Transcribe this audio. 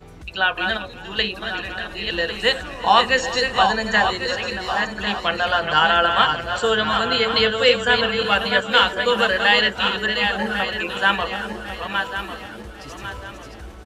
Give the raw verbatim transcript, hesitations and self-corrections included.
அப்படின்னா நமக்கு ஜூலை இருபத்தி ரெண்டாம் தேதியில இருந்து ஆகஸ்ட் பதினஞ்சாம் தேதி வரைக்கும் நம்ம அப்ளை பண்ணலாம் தாராளமா. சோ நம்ம வந்து என்ன எப்போ எக்ஸாம் இருக்கு பாத்தீங்க அப்படின்னா அக்டோபர் ரெண்டாயிரத்தி இருபத்தி ரெண்டு நமக்கு எக்ஸாம்